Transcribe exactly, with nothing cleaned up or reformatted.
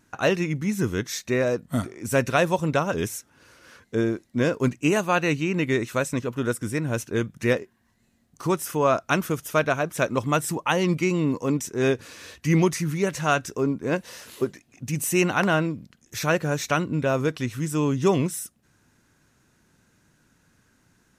alte Ibišević, der ja. seit drei Wochen da ist. Äh, ne? Und er war derjenige, ich weiß nicht, ob du das gesehen hast, äh, der kurz vor Anpfiff zweiter Halbzeit noch mal zu allen ging und äh, die motiviert hat. Und, äh, und die zehn anderen Schalker standen da wirklich wie so Jungs.